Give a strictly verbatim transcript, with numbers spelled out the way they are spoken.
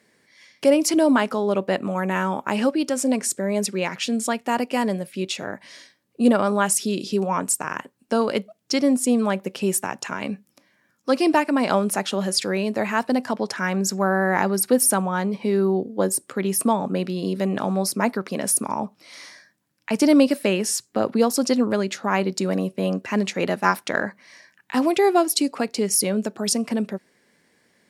Getting to know Michael a little bit more now, I hope he doesn't experience reactions like that again in the future, you know, unless he, he wants that, though it didn't seem like the case that time. Looking back at my own sexual history, there have been a couple times where I was with someone who was pretty small, maybe even almost micropenis small. I didn't make a face, but we also didn't really try to do anything penetrative after. I wonder if I was too quick to assume the person couldn't perform.